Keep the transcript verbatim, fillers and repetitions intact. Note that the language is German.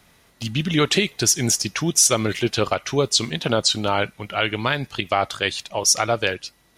Die Bibliothek des Instituts sammelt Literatur zum internationalen und allgemeinen Privatrecht aus aller Welt.